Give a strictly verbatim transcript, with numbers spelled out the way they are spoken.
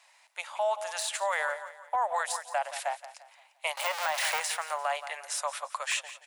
Behold the destroyer, or words to that effect, and hid my face from the light in the sofa cushion.